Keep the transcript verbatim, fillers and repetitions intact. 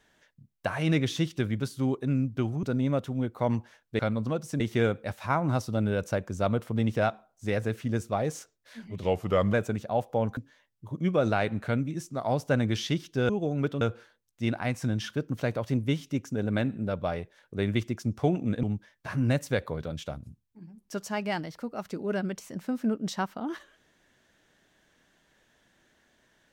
deine Geschichte, wie bist du in Berufsunternehmertum gekommen? Wir können uns mal ein bisschen, welche Erfahrungen hast du dann in der Zeit gesammelt, von denen ich ja sehr, sehr vieles weiß, worauf wir dann letztendlich aufbauen können, überleiten können. Wie ist denn aus deiner Geschichte, Führung mit den einzelnen Schritten, vielleicht auch den wichtigsten Elementen dabei oder den wichtigsten Punkten, um dann Netzwerk heute entstanden? Total gerne. Ich gucke auf die Uhr, damit ich es in fünf Minuten schaffe.